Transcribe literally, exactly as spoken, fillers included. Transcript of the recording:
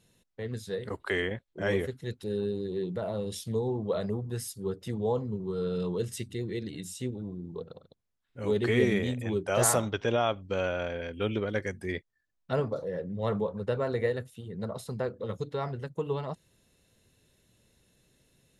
فاهم ازاي؟ اوكي. ايوه. وفكره آه، بقى سنو وانوبس وتي واحد وال سي كي وال اي سي وريبيان اوكي، ليج انت اصلا وبتاع. بتلعب آه، لول بقالك قد ايه؟ انا بقى يعني ما هو- ما ده بقى اللي جاي لك فيه، ان انا اصلا ده انا كنت بعمل ده كله وانا